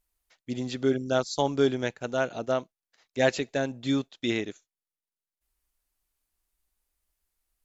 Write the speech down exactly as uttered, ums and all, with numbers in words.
Birinci bölümden son bölüme kadar adam gerçekten dude bir herif.